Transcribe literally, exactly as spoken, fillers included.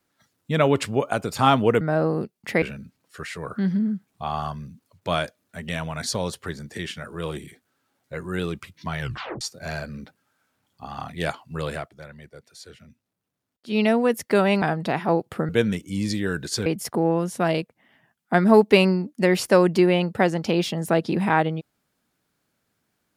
you know, which w- at the time would have remote trade for sure. Mm-hmm. Um, but again, when I saw this presentation, it really, it really piqued my interest, and uh, yeah, I'm really happy that I made that decision. Do you know what's going on to help promote been the easier decision? Trade schools, like I'm hoping they're still doing presentations like you had in.